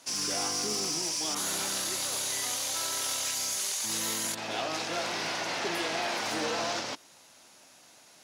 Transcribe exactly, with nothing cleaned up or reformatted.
Satu rumah ada yang